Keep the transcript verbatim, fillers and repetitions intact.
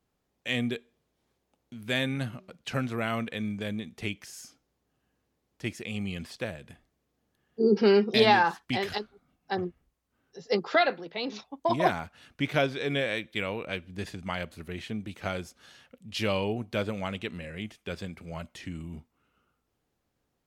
and then turns around and then it takes takes Amy instead. Mm-hmm. Yeah, beca- and, and and it's incredibly painful. Yeah, because and uh, you know I, this is my observation, because Joe doesn't want to get married, doesn't want to